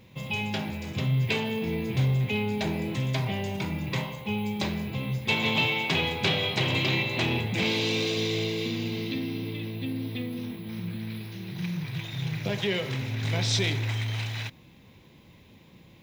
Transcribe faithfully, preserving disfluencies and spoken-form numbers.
Thank you. Merci.